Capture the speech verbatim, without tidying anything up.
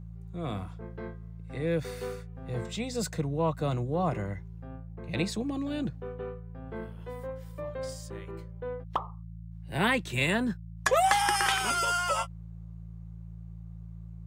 Huh. If... if Jesus could walk on water, can he swim on land? For fuck's sake. I can.